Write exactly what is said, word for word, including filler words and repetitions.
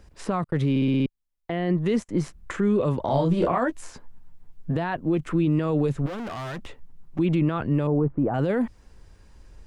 Socrates. And this is true of all the arts? That which we know with one art, we do not know with the other?